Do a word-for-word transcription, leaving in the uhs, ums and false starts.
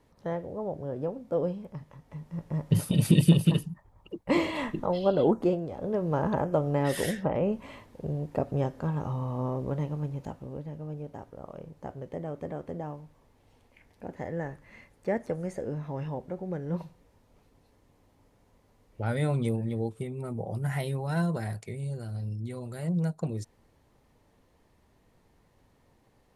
Ta cũng có một người giống tôi. Không có đủ kiên nhẫn nên mà hả, tuần nào cũng phải cập nhật coi là ồ bữa nay có bao nhiêu tập rồi, bữa nay có bao nhiêu tập rồi, tập này tới đâu tới đâu tới đâu. Có thể là chết trong cái sự hồi hộp đó của mình luôn. Bà biết không, nhiều nhiều bộ phim bộ nó hay quá bà, kiểu như là vô cái nó có mười